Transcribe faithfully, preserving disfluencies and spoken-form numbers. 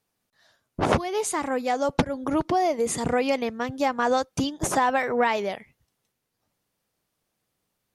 Fue desarrollado por un grupo de desarrollo alemán llamado Team Saber Rider.